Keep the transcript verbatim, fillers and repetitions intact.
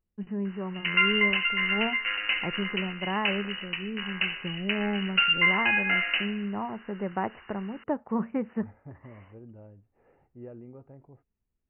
o João idioma neutro, né? Aí tem que lembrar ele de origem do idioma, lá, latim, nossa, debate para muita coisa. É verdade. E a língua está em